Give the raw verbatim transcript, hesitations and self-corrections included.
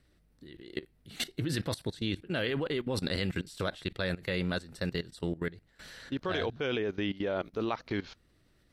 it, it was impossible to use. But no, it, it wasn't a hindrance to actually playing the game as intended at all, really. You brought um, it up earlier, the um, the lack of